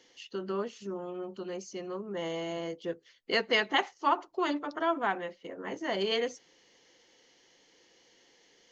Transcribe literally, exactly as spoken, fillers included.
Estudou junto no ensino médio. Eu tenho até foto com ele para provar, minha filha. Mas é eles.